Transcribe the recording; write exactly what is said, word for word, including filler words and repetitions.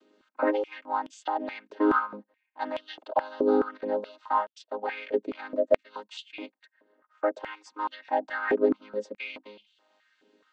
Barney had one son named Tom, and they lived all alone in a little hut away at the end of the village street, for Tom's mother had died when he was a baby.